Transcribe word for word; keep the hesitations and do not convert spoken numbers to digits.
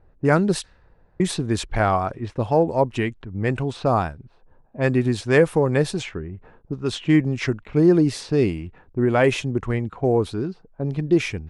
The understanding use of this power is the whole object of mental science, and it is therefore necessary that the student should clearly see the relation between causes and conditions.